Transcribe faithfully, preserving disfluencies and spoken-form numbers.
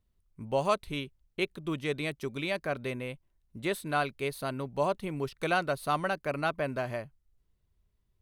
ਬਹੁਤ ਹੀ ਇੱਕ ਦੂਜੇ ਦੀਆਂ ਚੁਗਲੀਆਂ ਕਰਦੇ ਨੇ ਜਿਸ ਨਾਲ ਕਿ ਸਾਨੂੰ ਬਹੁਤ ਹੀ ਮੁਸ਼ਕਿਲਾਂ ਦਾ ਸਾਹਮਣਾ ਕਰਨਾ ਪੈਂਦਾ ਹੈ।